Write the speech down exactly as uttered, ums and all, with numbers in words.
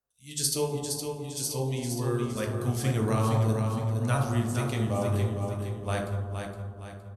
You just told you just told you just told me you were like goofing around, around and not really thinking about it, like like like.